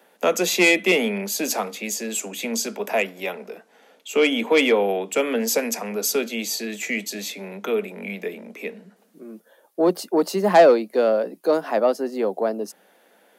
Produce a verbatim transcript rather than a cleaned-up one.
那这些电影市场其实属性是不太一样的，所以会有专门擅长的设计师去执行各领域的影片。嗯，我我其实还有一个跟海报设计有关的，